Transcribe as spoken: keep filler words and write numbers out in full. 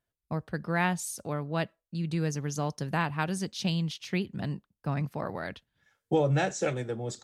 or progress, or what you do as a result of that? How does it change treatment going forward? Well, and that's certainly the most